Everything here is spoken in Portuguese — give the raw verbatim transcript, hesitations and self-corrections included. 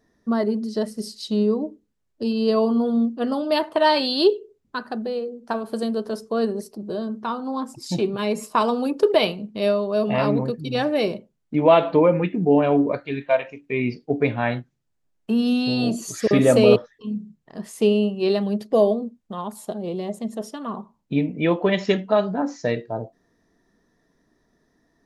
Meu marido já assistiu e eu não, eu não me atraí, acabei, estava fazendo outras coisas, estudando, e tal, não assisti, mas falam muito bem. Eu, é É algo que eu muito bom. queria ver. E o ator é muito bom, é o, aquele cara que fez Oppenheimer, o, o Isso, eu Cillian sei. Murphy. Sim, ele é muito bom. Nossa, ele é sensacional. E, e eu conheci ele por causa da série, cara.